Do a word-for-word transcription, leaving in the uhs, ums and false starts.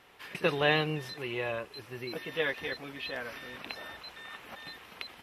The lens, the uh, the. Look at Derek here. Move your shadow, please.